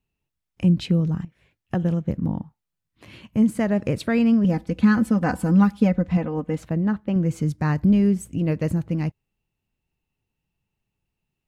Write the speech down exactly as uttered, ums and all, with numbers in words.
into your life a little bit more. Instead of it's raining, we have to cancel, that's unlucky, I prepared all of this for nothing, this is bad news, you know, there's nothing I